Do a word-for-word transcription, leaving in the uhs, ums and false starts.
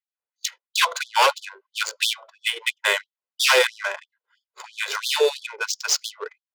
Doctor Yorkin has been the nickname "Iron Man" for his role in this discovery.